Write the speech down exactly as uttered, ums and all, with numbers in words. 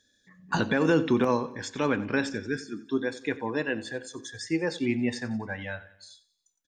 Al peu del turó es troben restes d'estructures que pogueren ser successives línies emmurallades.